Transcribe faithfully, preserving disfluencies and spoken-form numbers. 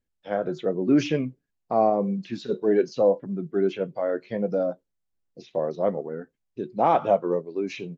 had its revolution um, to separate itself from the British Empire. Canada, as far as I'm aware, did not have a revolution.